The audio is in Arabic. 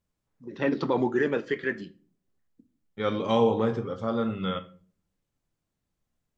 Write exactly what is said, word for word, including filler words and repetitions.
بتهيألي تبقى مجرمه الفكره دي. يلا اه والله تبقى فعلا